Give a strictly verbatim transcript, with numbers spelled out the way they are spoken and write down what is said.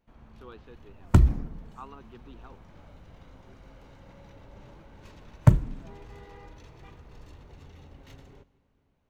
So I said to him, Allah give thee help.